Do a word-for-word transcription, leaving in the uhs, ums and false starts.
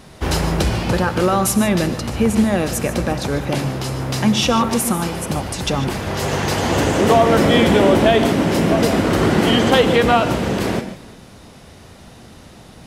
But at the last moment, his nerves get the better of him, and Sharp decides not to jump. We've got a refusal, okay? You just take him up.